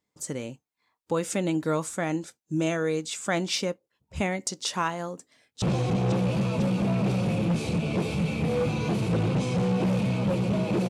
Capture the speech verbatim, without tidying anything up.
today. Boyfriend and girlfriend, marriage, friendship, parent to child.